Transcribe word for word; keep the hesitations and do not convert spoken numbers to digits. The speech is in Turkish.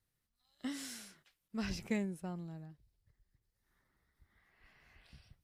Başka insanlara.